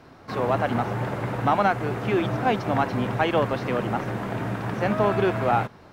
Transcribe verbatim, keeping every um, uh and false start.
を渡ります。まもなく旧五日市の町に入ろうとしております。先頭グループは